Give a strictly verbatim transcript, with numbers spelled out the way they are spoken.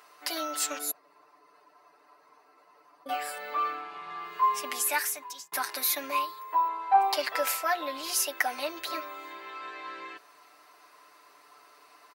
C'est bizarre cette histoire de sommeil. Quelquefois, le lit, c'est quand même bien.